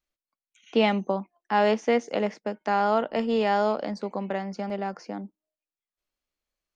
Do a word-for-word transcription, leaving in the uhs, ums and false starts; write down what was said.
Tiempo: a veces el espectador es guiado en su comprensión de la acción.